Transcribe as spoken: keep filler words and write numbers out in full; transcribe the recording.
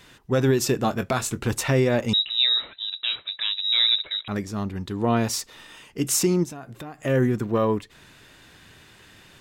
whether it's at like the Battle of Plataea in Alexander and Darius, it seems that that area of the world